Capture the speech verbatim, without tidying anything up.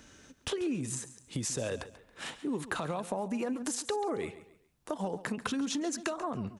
Please, he said. You have cut off all the end of the story. The whole conclusion is gone.